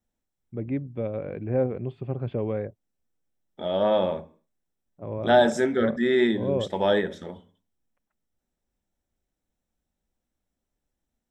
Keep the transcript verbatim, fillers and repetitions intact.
بجيب آه، اللي هي نص فرخة شواية. اه. أو لا الزنجر اه دي مش حوار. طبيعية بصراحة.